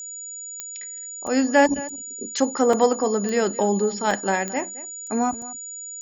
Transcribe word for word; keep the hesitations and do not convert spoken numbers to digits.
O yüzden çok kalabalık olabiliyor olduğu saatlerde. Ama